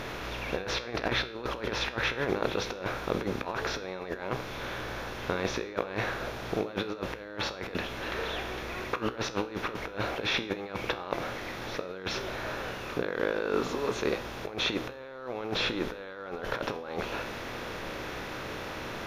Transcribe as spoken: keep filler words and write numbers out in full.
And it's starting to actually look like a structure, not just a, a big box sitting on the ground. And I see I got my ledges up there so I could progressively put the, the sheathing up top. So there's, there is, let's see, one sheet there, one sheet there, and they're cut to length.